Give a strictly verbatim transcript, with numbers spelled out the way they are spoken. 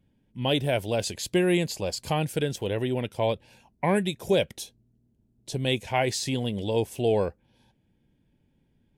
might have less experience, less confidence, whatever you want to call it, aren't equipped to make high ceiling, low floor